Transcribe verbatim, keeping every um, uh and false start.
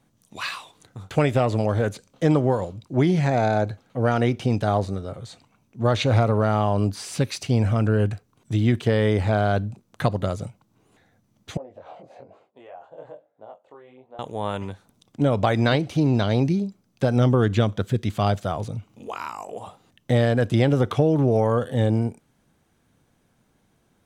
Wow. twenty thousand warheads in the world. We had around eighteen thousand of those. Russia had around sixteen hundred. The U K had a couple dozen. twenty thousand. Yeah. Not three, not one. No, by nineteen ninety, that number had jumped to fifty-five thousand. Wow. And at the end of the Cold War in